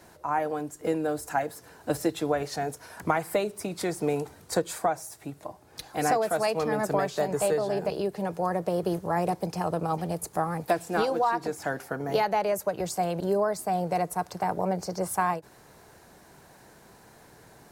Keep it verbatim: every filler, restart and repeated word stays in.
Iowans in those types of situations. My faith teaches me to trust people. And so I with late-term abortion, they believe that you can abort a baby right up until the moment it's born. That's not you what walk, you just heard from me. Yeah, that is what you're saying. You are saying that it's up to that woman to decide.